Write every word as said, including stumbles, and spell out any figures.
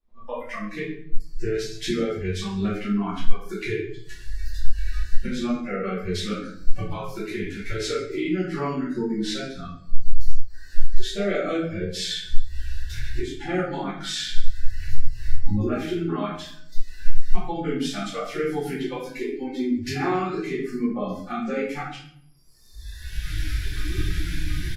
above a trunk kit. There's the two overheads on the left and right above the kit. There's another pair of overheads, look, above the kit. Okay, so in a drum recording setup, the stereo overheads is a pair of mics on the left and right, up on boom stands about three or four feet above the kit, pointing down at the kit from above, and they catch